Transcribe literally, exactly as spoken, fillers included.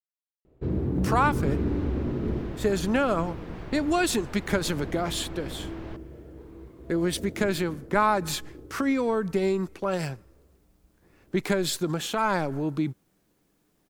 Prophet says, no, it wasn't because of Augustus. It was because of God's preordained plan. Because the Messiah will be